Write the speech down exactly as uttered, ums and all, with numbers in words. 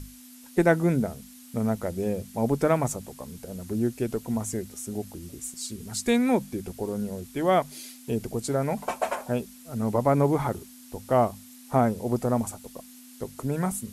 武田軍団の中で、まあ、信虎正とかみたいな武勇系と組ませるとすごくいいですし、まあ、四天王っていうところにおいては、えっと、こちらの、はい、あの、馬場信春とか、はい、信虎正とかと組みますの